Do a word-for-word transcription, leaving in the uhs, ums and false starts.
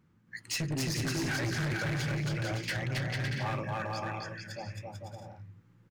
Activities